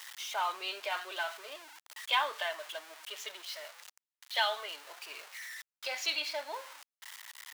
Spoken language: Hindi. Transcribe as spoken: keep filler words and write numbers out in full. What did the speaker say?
चाउमीन क्या बोला आपने? क्या होता है मतलब वो कैसी डिश है? Chowmein, okay. कैसी डिश है वो?